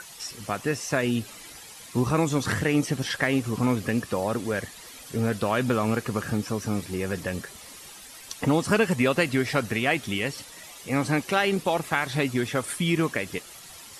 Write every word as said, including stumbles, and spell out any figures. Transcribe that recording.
Wat is sy, hoe gaan ons ons grense verskuif, hoe gaan ons dink daaroor, en oor daai belangrike beginsels in ons lewe dink. En ons gaan 'n gedeelte uit Josua drie uitlees, en ons gaan 'n klein paar verse uit Josua vier ook uitlees.